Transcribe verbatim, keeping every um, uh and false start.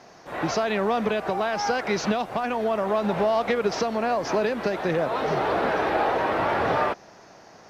Deciding to run, but at the last second, he's, no, I don't want to run the ball. Give it to someone else. Let him take the hit.